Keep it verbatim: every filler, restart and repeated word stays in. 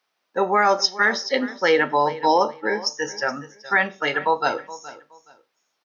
The world's first inflatable bulletproof system for inflatable boats.